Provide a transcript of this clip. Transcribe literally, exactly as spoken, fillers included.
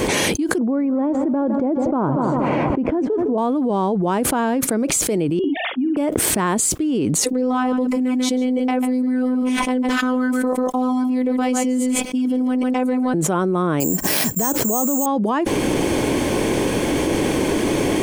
You could worry less about dead spots. Because with wall-to-wall Wi-Fi from Xfinity, you get fast speeds, reliable connection in every room, and power for all of your devices, even when everyone's online. That's wall-to-wall Wi-Fi.